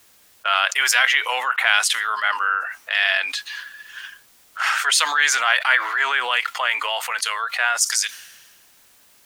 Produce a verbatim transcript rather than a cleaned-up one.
Uh, it was actually overcast, if you remember, and for some reason, I, I really like playing golf when it's overcast because it